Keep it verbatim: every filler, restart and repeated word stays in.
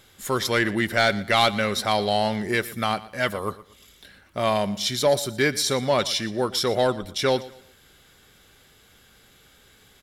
first lady we've had in God knows how long, if not ever. Um, she's also did so much. She worked so hard with the children.